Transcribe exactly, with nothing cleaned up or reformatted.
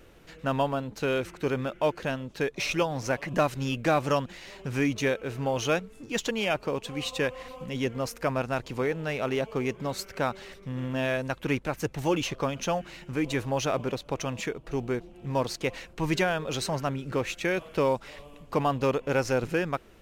Na moment, w którym okręt Ślązak, dawniej Gawron, wyjdzie w morze, jeszcze nie jako oczywiście jednostka marynarki wojennej, ale jako jednostka, na której prace powoli się kończą, wyjdzie w morze, aby rozpocząć próby morskie. Powiedziałem, że są z nami goście, to komandor rezerwy